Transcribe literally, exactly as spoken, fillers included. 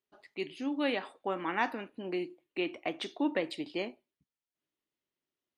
гэр рүүгээ явахгүй манайд унтна гээд ажиггүй байж билээ.